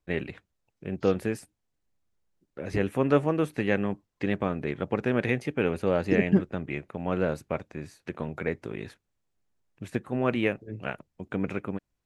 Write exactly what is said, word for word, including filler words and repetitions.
L. Entonces, hacia el fondo a fondo usted ya no tiene para dónde ir. La puerta de emergencia, pero eso va hacia adentro también, como las partes de concreto y eso. ¿Usted cómo haría? Ok. Ah, ¿o qué me recomienda?